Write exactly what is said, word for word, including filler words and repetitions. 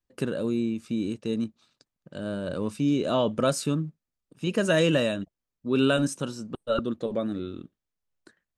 فاكر قوي في ايه تاني. آه وفي اه براسيون، في كذا عيلة يعني. واللانسترز بقى دول طبعا